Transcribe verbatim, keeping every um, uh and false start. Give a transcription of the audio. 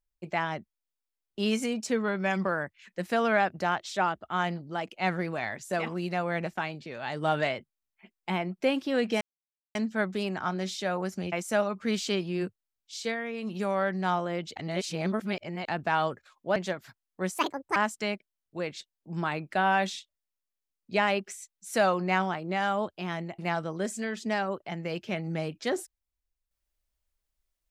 that easy to remember, the filler up dot shop on like everywhere. So yeah. we know where to find you. I love it. And thank you again for being on the show with me. I so appreciate you sharing your knowledge and information about what of recycled plastic, which, my gosh, yikes. So now I know, and now the listeners know, and they can make just